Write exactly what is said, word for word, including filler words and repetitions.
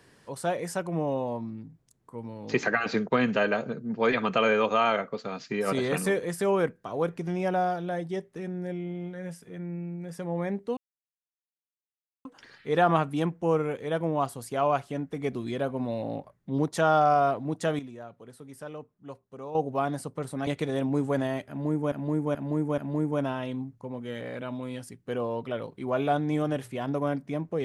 O sea, esa como... Sí, como... sacaban cincuenta, la- podías matar de dos dagas, cosas así, ahora Sí, ya no. ese, ese overpower que tenía la, la Jet en el, en ese en ese momento era más bien por, era como asociado a gente que tuviera como mucha, mucha habilidad. Por eso quizás los, los pro ocupaban esos personajes que tenían muy buena, muy buena, muy buena, muy buena, muy buena aim, como que era muy así. Pero claro, igual la han ido nerfeando con el tiempo y